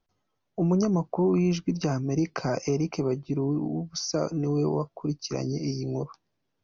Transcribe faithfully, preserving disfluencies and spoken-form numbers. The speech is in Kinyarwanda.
Umunyamakuru w'Ijwi ry'Amerika Eric Bagiruwubusa niwe wakurikiranye iyi nkuru.